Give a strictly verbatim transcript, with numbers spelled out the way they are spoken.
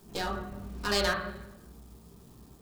เดี๋ยวอะไรนะ